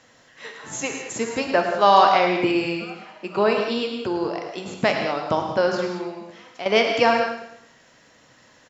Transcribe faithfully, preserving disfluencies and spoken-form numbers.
sweep sweeping the floor every day, you going in to inspect your daughter's room, and then tell